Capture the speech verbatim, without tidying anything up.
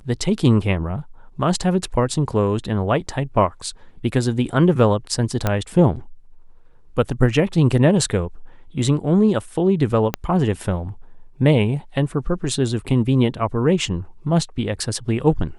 The taking camera must have its parts enclosed in a light-tight box because of the undeveloped sensitized film. But the projecting kinetoscope, using only a fully developed positive film, may, and for purposes of convenient operation, must be accessibly open.